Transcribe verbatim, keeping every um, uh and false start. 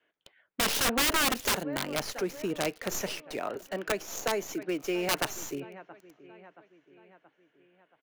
Mae llawer o ardarnau a strwythurau cysylltiol yn goesau sydd wedi'u haddasu.